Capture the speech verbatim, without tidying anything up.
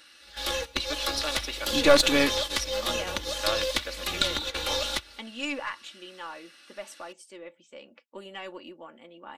Ich würde schon sagen, dass ich anstelle, dass wir das wissen. And you actually know the best way to do everything, or you know what you want anyway.